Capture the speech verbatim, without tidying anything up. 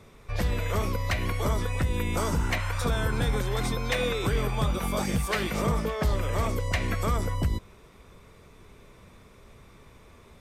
Uh, uh, uh, Claire niggas, what you need? Real motherfucking freaks. Uh, uh, uh.